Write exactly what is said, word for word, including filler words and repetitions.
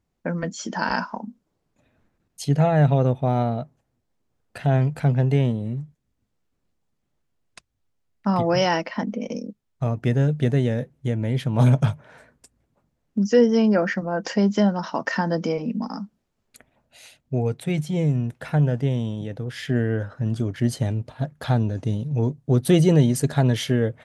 有什么其他爱好吗？其他爱好的话，看看看电影，啊，我别也爱看电影。啊、别的别的也也没什么。你最近有什么推荐的好看的电影吗？我最近看的电影也都是很久之前拍看的电影。我我最近的一次看的是